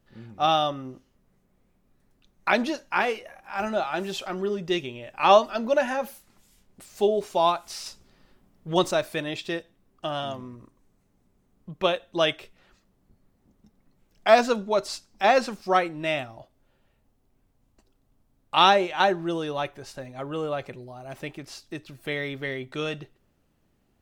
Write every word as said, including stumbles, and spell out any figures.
Mm-hmm. Um, I'm just, I, I don't know. I'm just, I'm really digging it. I'll, I'm going to have full thoughts once I finished it. Um, mm-hmm. But like, as of what's, as of right now, I, I really like this thing. I really like it a lot. I think it's, it's very, very good.